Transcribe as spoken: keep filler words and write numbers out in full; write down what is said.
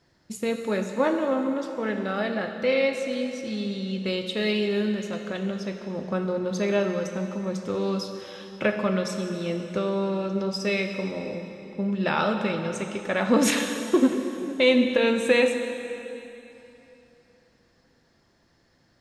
Dice, pues bueno, vámonos por el lado de la tesis y de hecho de ahí de donde sacan, no sé, como cuando uno se gradúa están como estos reconocimientos, no sé, como cum laude y no sé qué carajos. Entonces,